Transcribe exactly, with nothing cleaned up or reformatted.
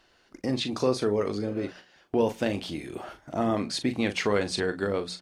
inching closer to what it was going to be. Well, thank you. Um, speaking of Troy and Sierra Groves,